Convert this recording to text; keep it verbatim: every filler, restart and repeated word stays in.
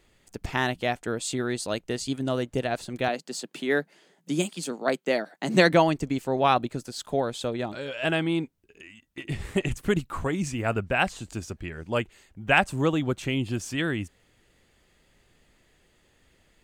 to panic after a series like this, even though they did have some guys disappear. The Yankees are right there, and they're going to be for a while because the score is so young. Uh, and I mean, it's pretty crazy how the bats just disappeared. Like, that's really what changed this series.